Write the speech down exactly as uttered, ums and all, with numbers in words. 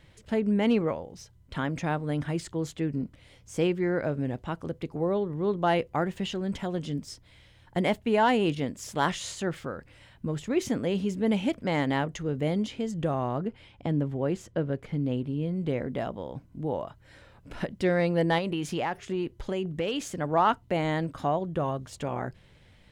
He's played many roles: time-traveling high school student, savior of an apocalyptic world ruled by artificial intelligence, an F B I agent slash surfer. Most recently, he's been a hitman out to avenge his dog and the voice of a Canadian daredevil. Whoa. But during the nineties, he actually played bass in a rock band called Dogstar.